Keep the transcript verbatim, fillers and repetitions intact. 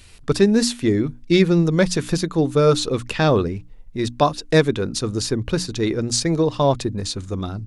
But in this view, even the metaphysical verse of Cowley is but evidence of the simplicity and single-heartedness of the man.